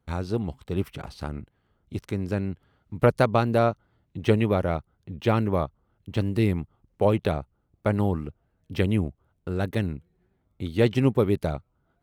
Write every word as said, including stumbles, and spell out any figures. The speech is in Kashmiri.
لحاظٕ مُختٔلِف چھِ آسان، یِتھ کٔنۍ زن برتا باندھا، جانوا، چندیم، پوئٹا، پنول، جنیو، لگن، یجنوپویتا۔